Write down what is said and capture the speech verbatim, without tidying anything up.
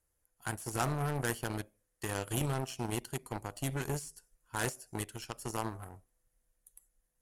Ein Zusammenhang, welcher mit der Riemannschen Metrik kompatibel ist, heißt metrischer Zusammenhang.